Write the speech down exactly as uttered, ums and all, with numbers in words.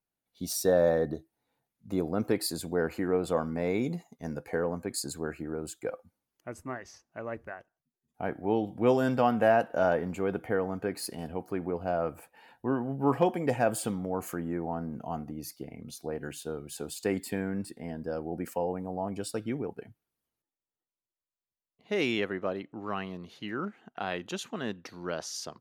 he said, the Olympics is where heroes are made, and the Paralympics is where heroes go. That's nice. I like that. All right, we'll we'll end on that. Uh, enjoy the Paralympics, and hopefully we'll have we're we're hoping to have some more for you on on these games later. So so stay tuned, and uh, we'll be following along just like you will be. Hey everybody, Ryan here. I just want to address something.